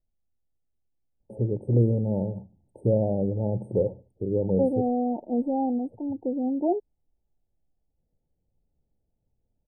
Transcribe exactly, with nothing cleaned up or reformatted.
Sí, de Chile hay una ciudad llamada Chile, que vive muy al sur. Pero, o sea, no es como que sea un buen.